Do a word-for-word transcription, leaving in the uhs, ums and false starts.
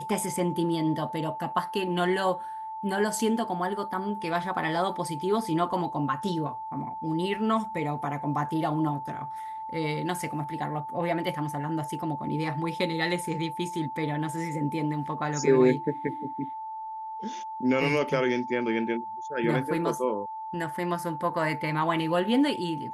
está ese sentimiento, pero capaz que no lo, no lo siento como algo tan que vaya para el lado positivo, sino como combativo, como unirnos, pero para combatir a un otro. Eh, no sé cómo explicarlo. Obviamente estamos hablando así como con ideas muy generales y es difícil, pero no sé si se entiende un poco a lo Sí. que voy. No, no, no, Este, claro, yo entiendo, yo entiendo. O sea, yo lo nos entiendo fuimos, todo. nos fuimos un poco de tema. Bueno, y volviendo y